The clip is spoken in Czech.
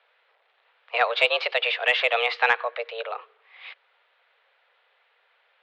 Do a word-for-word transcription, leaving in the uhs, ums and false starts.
Jeho učedníci totiž odešli do města nakoupit jídlo.